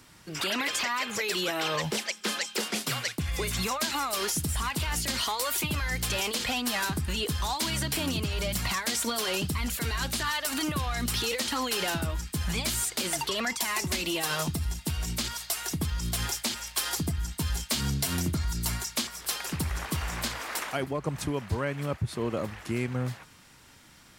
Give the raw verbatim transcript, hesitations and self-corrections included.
Gamertag Radio with your hosts, podcaster Hall of Famer Danny Pena, the always opinionated Paris Lilly, and from outside of the norm, Peter Toledo. This is Gamertag Radio. All right, welcome to a brand new episode of Gamer